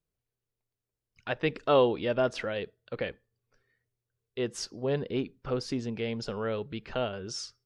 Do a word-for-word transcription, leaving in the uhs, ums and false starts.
I think, oh, yeah, that's right. Okay. It's win eight postseason games in a row because